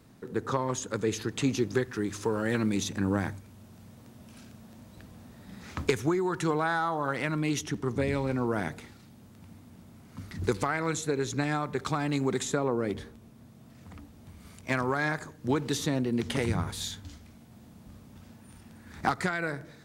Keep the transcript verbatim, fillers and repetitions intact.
the cost of a strategic victory for our enemies in Iraq. If we were to allow our enemies to prevail in Iraq, the violence that is now declining would accelerate, and Iraq would descend into chaos. Al-Qaeda